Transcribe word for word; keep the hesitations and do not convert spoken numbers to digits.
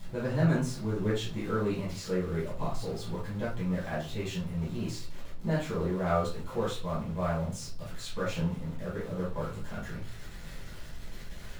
The vehemence with which the early anti-slavery apostles were conducting their agitation in the East naturally roused a corresponding violence of expression in every other part of the country.